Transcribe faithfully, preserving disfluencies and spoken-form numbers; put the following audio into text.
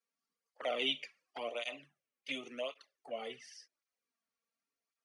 Gwraig, oren, diwrnod, gwaith.